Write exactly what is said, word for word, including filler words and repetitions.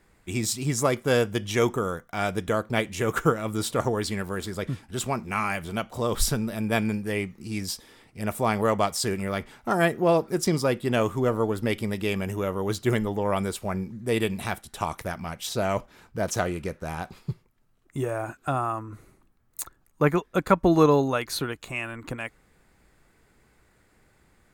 He's he's like the the Joker, uh, the Dark Knight Joker of the Star Wars universe. He's like, I just want knives and up close, and and then they he's in a flying robot suit, and you're like, all right, well, it seems like, you know, whoever was making the game and whoever was doing the lore on this one, they didn't have to talk that much, so that's how you get that. Yeah, um, like a, a couple little like sort of canon connect.